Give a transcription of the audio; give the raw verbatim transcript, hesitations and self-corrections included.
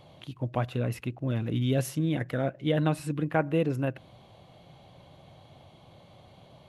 que compartilhar isso aqui com ela. E assim, aquela, e as nossas brincadeiras, né?